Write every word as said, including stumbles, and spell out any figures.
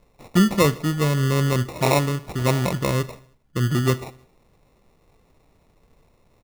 hinter dieser eine mentale Zusammenarbeit, wenn du jetzt